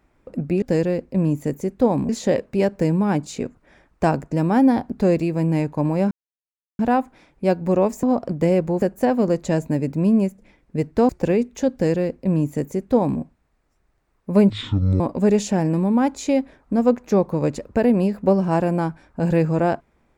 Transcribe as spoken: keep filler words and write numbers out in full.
більше чотири місяці тому. Більше п'яти матчів. Так, для мене той рівень, на якому я грав, як боровся, де я був, це величезна відмінність від того три-чотири місяці тому. В іншому вирішальному матчі Новак Джокович переміг болгарина Григора